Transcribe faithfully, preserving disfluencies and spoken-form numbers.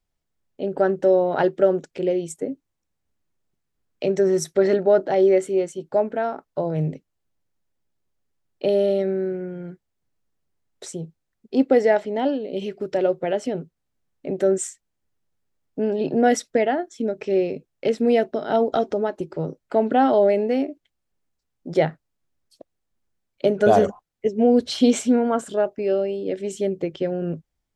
en cuanto al prompt que le diste. Entonces, pues el bot ahí decide si compra o vende. Em, sí. Y pues ya al final ejecuta la operación. Entonces, n- no espera, sino que es muy auto- au- automático. Compra o vende ya. Entonces, Claro. es muchísimo más rápido y eficiente que un